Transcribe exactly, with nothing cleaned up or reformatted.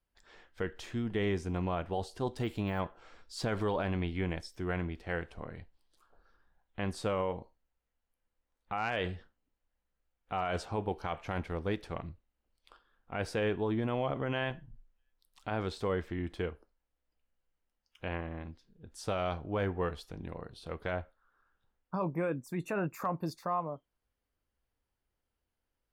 for two days in the mud while still taking out several enemy units through enemy territory. And so I, uh, as Hobocop trying to relate to him, I say, well, you know what, Renee? I have a story for you too. And it's uh, way worse than yours, okay? Oh, good. So he's trying to trump his trauma.